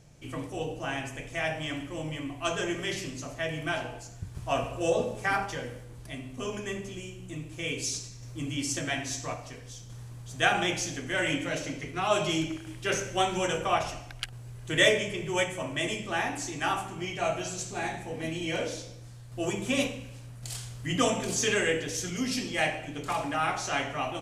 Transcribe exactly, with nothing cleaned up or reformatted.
from coal plants, the cadmium, chromium, other emissions of heavy metals are all captured and permanently encased in these cement structures. So that makes it a very interesting technology. Just one word of caution. Today we can do it for many plants, enough to meet our business plan for many years, but we can't. We don't consider it a solution yet to the carbon dioxide problem.